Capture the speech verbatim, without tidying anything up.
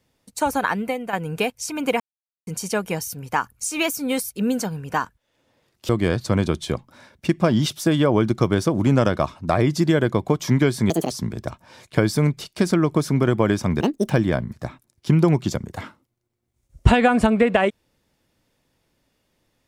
쳐선 안 된다는 게 시민들의 지적이었습니다. 씨비에스 뉴스 임민정입니다. 기억에 전해졌죠. 피파 이십 세 이하 월드컵에서 우리나라가 나이지리아를 꺾고 준결승에 진출했습니다. 결승 티켓을 놓고 승부를 벌일 상대는 이탈리아입니다. 김동욱 기자입니다. 팔 강 상대 나이